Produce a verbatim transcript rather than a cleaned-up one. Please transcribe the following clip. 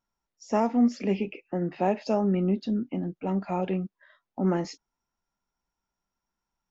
'S Avonds lig ik een vijftal minuten in een plankhouding om mijn